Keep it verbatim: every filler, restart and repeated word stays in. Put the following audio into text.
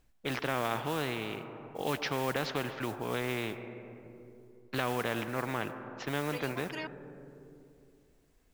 el trabajo de ocho horas o el flujo de laboral normal. ¿Se me haga Pues yo entender? creo